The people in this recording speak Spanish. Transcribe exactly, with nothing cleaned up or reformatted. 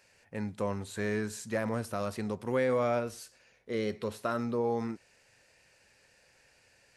Entonces ya hemos estado haciendo pruebas, eh, tostando.